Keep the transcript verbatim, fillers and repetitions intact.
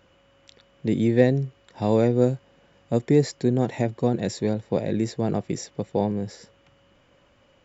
the event however appears to not have gone as well for at least one of its performers